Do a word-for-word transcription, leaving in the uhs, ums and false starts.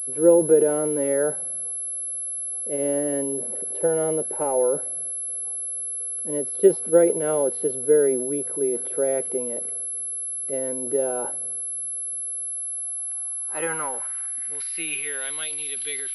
drill bit on there and turn on the power. And it's just, right now, it's just very weakly attracting it. And, uh, I don't know. We'll see here. I might need a bigger